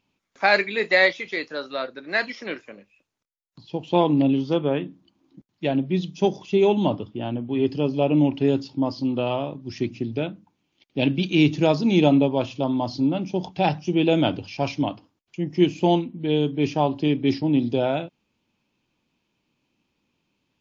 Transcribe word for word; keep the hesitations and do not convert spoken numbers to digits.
fərqli, dəyişik etirazlardır. Nə düşünürsünüz? Çox sağ olun Ali Rıza bəy. Yani biz çok şey olmadık. Yani bu itirazların ortaya çıkmasında bu şekilde. Yani bir itirazın İran'da başlanmasından çok təəccüb eləmədik, şaşmadık. Çünkü son beş altı beş on ildə